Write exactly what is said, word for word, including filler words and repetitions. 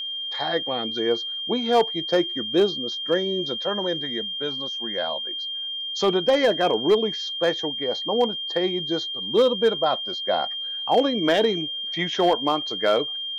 taglines is, we help you take your business dreams and turn them into your business realities. So today I got a really special guest, and I want to tell you just a little bit about this guy. I only met him a few short months ago,